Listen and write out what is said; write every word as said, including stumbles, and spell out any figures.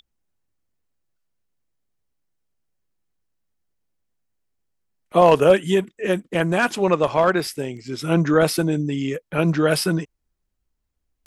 Oh, the you, and and that's one of the hardest things is undressing in the undressing